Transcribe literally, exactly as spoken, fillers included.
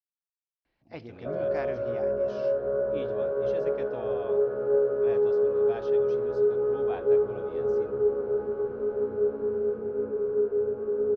Egyébként munkaerőhiány is. Így van. És ezeket a, lehet azt mondani, válságos időszakokat próbálták valamilyen szinten